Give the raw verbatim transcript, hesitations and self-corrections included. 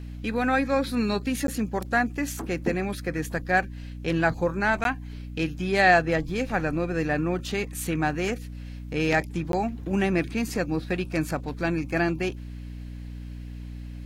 Y bueno, hay dos noticias importantes que tenemos que destacar en la jornada. El día de ayer, a las nueve de la noche, Semadef eh, activó una emergencia atmosférica en Zapotlán el Grande.